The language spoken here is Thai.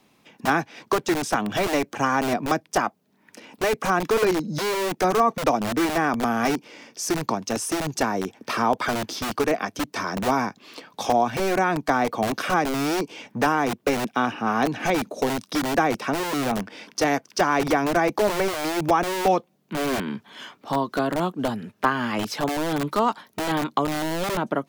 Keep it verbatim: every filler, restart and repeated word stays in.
นะก็จึงสั่งให้นายพรานเนี่ยมาจับนายพรานก็เลยยิงกระรอกด่อนด้วยหน้าไม้ซึ่งก่อนจะสิ้นใจท้าวพังคีก็ได้อธิษฐานว่าขอให้ร่างกายของข้านี้ได้เป็นอาหารให้คนกินได้ทั้งเมืองแจกจ่ายอย่างไรก็ไม่มีวันหมดอืมพอกระรอกด่อนตายชาวเมืองก็นำเอาเนื้อมาประ